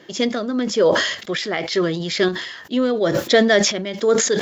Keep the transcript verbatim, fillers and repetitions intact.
以前等那么久不是来质问医生，因为我真的前面多次